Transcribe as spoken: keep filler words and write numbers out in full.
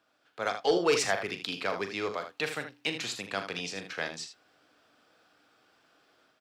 but I'm always happy to geek out with you about different interesting companies and trends.